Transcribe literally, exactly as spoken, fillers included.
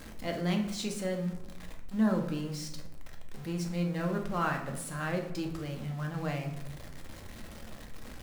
At length she said, "No, beast." The beast made no reply, but sighed deeply and went away.